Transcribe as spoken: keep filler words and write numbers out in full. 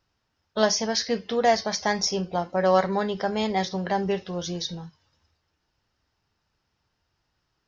La seva escriptura és bastant simple, però harmònicament és d'un gran virtuosisme.